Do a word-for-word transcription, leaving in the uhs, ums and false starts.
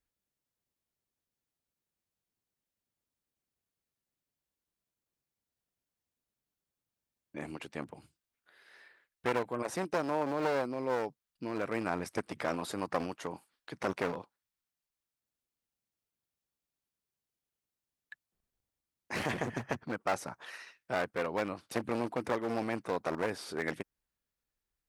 Es mucho tiempo. Pero con la cinta no, no le, no lo, no le arruina la estética, no se nota mucho. ¿Qué tal quedó? Me pasa. Ay, pero bueno, siempre uno encuentra algún momento, tal vez, en el